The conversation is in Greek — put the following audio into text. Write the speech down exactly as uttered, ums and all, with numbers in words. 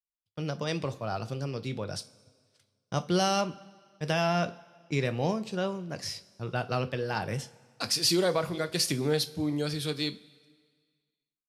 να πω, δεν προχωρά, αλλά δεν κάνω τίποτα. Απλά μετά ηρεμώ και λέω, εντάξει, λάλλω πελάρες. Εντάξει, σίγουρα υπάρχουν κάποιες στιγμές που νιώθεις ότι